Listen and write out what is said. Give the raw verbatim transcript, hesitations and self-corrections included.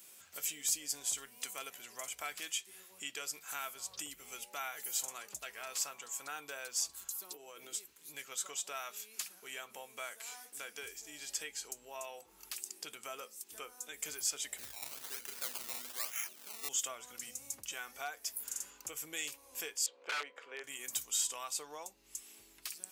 a few seasons to develop his rush package. He doesn't have as deep of a bag as someone like, like Alessandro Fernandez or Nicolas Gustave or Jan Bombeck. Like, he just takes a while to develop, but because it's such a all-star is going to be jam-packed. But for me, fits very clearly into a starter role.